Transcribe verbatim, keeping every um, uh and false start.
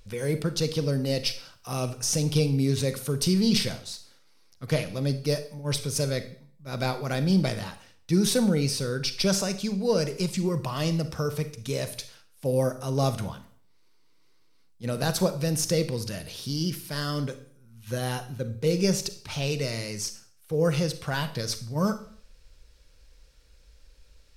very particular niche of syncing music for T V shows. Okay, let me get more specific about what I mean by that. Do some research, just like you would if you were buying the perfect gift for a loved one. You know, that's what Vince Staples did. He found that the biggest paydays for his practice weren't